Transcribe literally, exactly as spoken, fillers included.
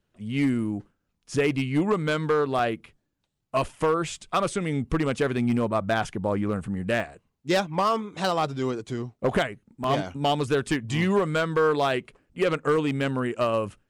you, Zay, do you remember like a first? I'm assuming pretty much everything you know about basketball you learned from your dad. Yeah, mom had a lot to do with it too. Okay, mom, yeah. mom was there too. Do you remember like? Do you have an early memory of